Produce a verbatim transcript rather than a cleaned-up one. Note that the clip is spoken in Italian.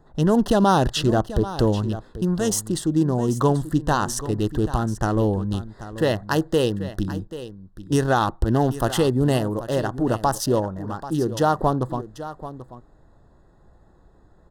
E non chiamarci non rappettoni, rappettoni, investi su di noi gonfi tasche dei tuoi pantaloni. pantaloni. Cioè, ai tempi, cioè, ai tempi il rap non il facevi rap, un euro, era pura passione, passione, ma io già quando fa...